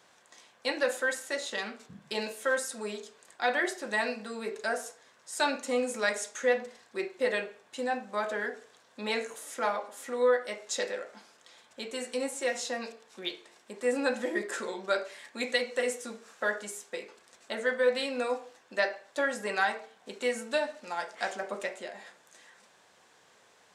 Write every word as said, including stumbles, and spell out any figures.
In the first session, in first week, other students do with us some things like spread with peanut butter, milk, flour, et cetera. It is initiation rite. It is not very cool, but we take taste to participate. Everybody knows that Thursday night, it is the night at La Pocatière.